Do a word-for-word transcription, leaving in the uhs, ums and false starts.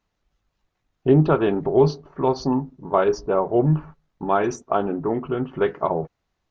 Hinter den Brustflossen weist der Rumpf meist einen dunklen Fleck auf.